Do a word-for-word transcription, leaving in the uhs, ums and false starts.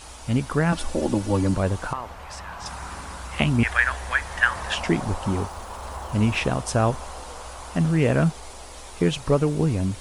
and he grabs hold of William by the collar. He says, "Hang me if I don't wipe down the street with you." And he shouts out, "Henrietta, here's Brother William